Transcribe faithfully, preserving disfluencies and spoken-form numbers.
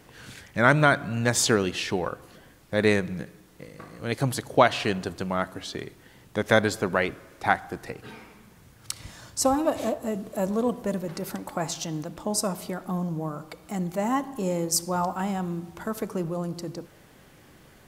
And I'm not necessarily sure that in, when it comes to questions of democracy, that that is the right tack to take. So I have a, a, a little bit of a different question that pulls off your own work, and that is, while I am perfectly willing to